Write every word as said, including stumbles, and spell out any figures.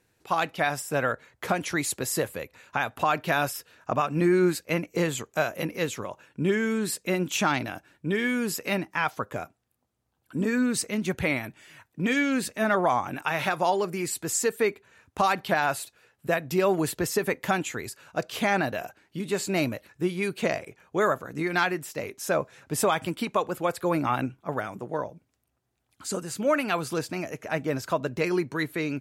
podcasts that are country specific. I have podcasts about news in Israel, uh, in Israel, news in China, news in Africa, news in Japan, news in Iran. I have all of these specific podcasts that deal with specific countries, uh, Canada, you just name it, the U K, wherever, the United States. So, so I can keep up with what's going on around the world. So this morning I was listening, again, it's called the Daily Briefing